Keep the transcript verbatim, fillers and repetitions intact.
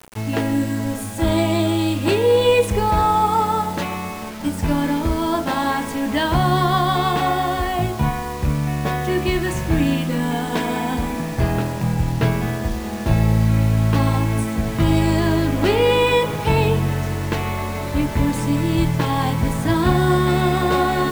You say he's gone, he's got all us who died to give us freedom. Hearts filled with hate, we crucified the sun.